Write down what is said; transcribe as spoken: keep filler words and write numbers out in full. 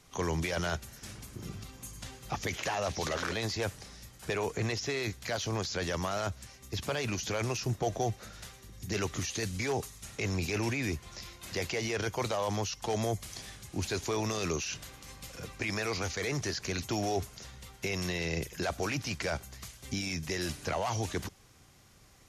colombiana afectada por la violencia, pero en este caso nuestra llamada es para ilustrarnos un poco de lo que usted vio en Miguel Uribe, ya que ayer recordábamos cómo usted fue uno de los primeros referentes que él tuvo en eh, la política y del trabajo que